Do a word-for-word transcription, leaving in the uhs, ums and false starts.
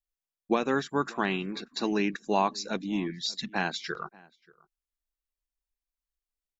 Wethers were trained to lead flocks of ewes to pasture.